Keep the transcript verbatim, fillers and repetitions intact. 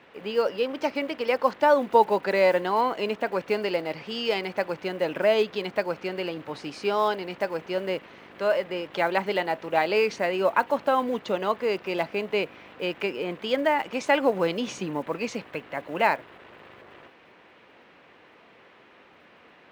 Digo, y hay mucha gente que le ha costado un poco creer, ¿no? En esta cuestión de la energía, en esta cuestión del reiki, en esta cuestión de la imposición, en esta cuestión de, to- de que hablas de la naturaleza. Digo, ha costado mucho, ¿no? Que, que la gente eh, que entienda que es algo buenísimo, porque es espectacular.